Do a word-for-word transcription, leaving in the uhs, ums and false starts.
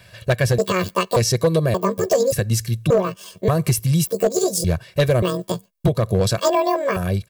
La casa di carta, che secondo me da un punto di vista di scrittura ma anche stilistico di regia è veramente poca cosa e non ne ho mai